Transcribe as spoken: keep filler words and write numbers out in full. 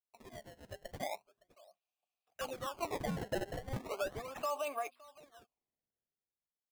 Problem solving, right?